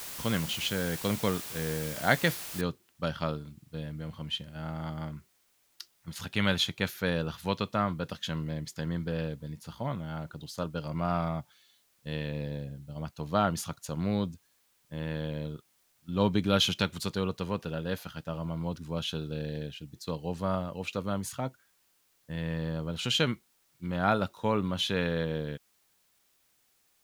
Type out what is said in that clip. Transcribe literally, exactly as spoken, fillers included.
נכון, אני חושב שקודם כל היה כיף להיות בהיכל ביום חמישי, היה המשחקים האלה שכיף לחוות אותם, בטח כשהם מסתיימים בניצחון, היה כדורסל ברמה ברמה טובה, משחק צמוד, לא בגלל ששתי הקבוצות היו לא טובות, אלא להפך, הייתה רמה מאוד גבוהה של, של ביצוע רוב, רוב שלבי המשחק, אבל אני חושב שמעל הכל מה ש...